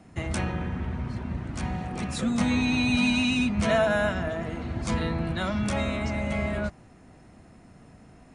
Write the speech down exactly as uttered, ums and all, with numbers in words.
between us and a million.